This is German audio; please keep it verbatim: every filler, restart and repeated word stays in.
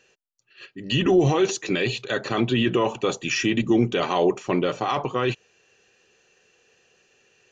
Guido Holzknecht erkannte jedoch, dass die Schädigung der Haut von der verabreichten